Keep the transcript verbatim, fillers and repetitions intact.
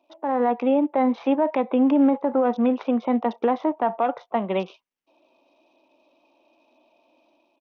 És per a la cria intensiva que tingui més de dues mil cinc-centes places de porcs d'engreix.